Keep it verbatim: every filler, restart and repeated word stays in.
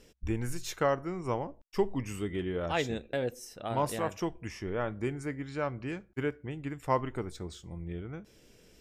denizi çıkardığın zaman çok ucuza geliyor her Aynı, şey. Aynı evet. Masraf yani. çok düşüyor. Yani denize gireceğim diye diretmeyin. Gidin fabrikada çalışın onun yerine.